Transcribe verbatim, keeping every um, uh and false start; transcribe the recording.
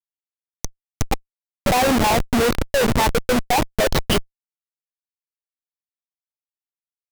While not most of the inhabitants are Dutch speakers.